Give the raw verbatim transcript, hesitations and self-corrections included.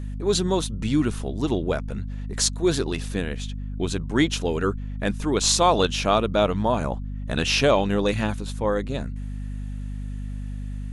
It was a most beautiful little weapon, exquisitely finished. It was a breech loader and threw a solid shot about a mile, and a shell nearly half as far again.